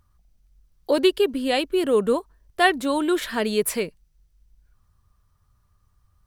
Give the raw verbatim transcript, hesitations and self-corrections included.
ওদিকে ভিআইপি রোডও তার জৌলুস হারিয়েছে।